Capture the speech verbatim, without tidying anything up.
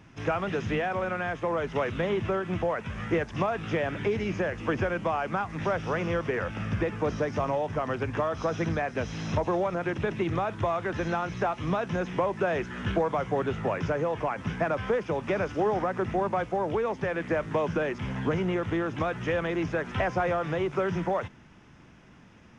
Coming to Seattle International Raceway, May third and fourth. It's Mud Jam eighty-six, presented by Mountain Fresh Rainier Beer. Bigfoot takes on all comers in car-crushing madness. Over one hundred fifty mud boggers and non-stop mudness both days. four by four displays, a hill climb, an official Guinness World Record four by four wheel stand attempt both days. Rainier Beer's Mud Jam eighty-six, S I R May third and fourth.